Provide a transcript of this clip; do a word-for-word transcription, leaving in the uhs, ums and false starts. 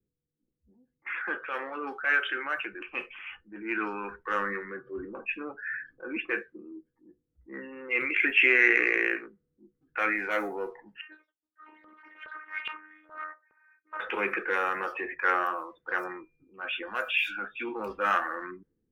Само да го кажа, че мача, дали, дали да в правилния момент този мач, но вижте, не мисля, че тази загуба тройката на ЦСКА спрямо нашия матч, със сигурност да,